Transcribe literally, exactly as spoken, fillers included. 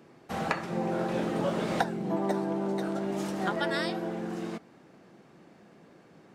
Apa, Nay?